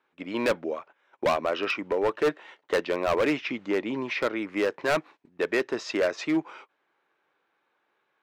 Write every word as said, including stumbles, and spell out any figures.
گری نەبووە و ئاماژەشی بەوە کرد کە جەنگاوەرێکی دێرینی شەڕی ڤیێتنام دەبێتە سیاسی و